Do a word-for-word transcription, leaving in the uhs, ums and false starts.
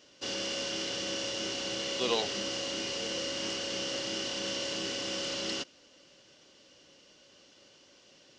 little